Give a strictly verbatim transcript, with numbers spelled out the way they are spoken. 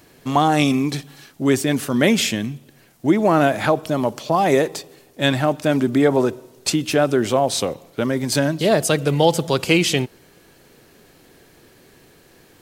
mind with information. We want to help them apply it and help them to be able to teach others also. Is that making sense? Yeah, it's like the multiplication.